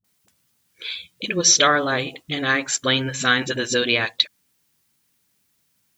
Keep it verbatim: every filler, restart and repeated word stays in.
It was starlight, and I explained the signs of the zodiac to her.